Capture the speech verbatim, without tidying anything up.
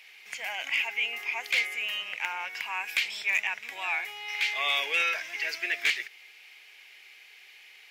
Uh, having processing uh, class here at Pu'er? Uh, well, it has been a good experience.